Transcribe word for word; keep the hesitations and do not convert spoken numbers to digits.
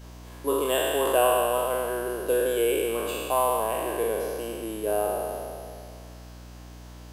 Looking at one thousand one hundred thirty-eight, when you call that, you're going to see the uh,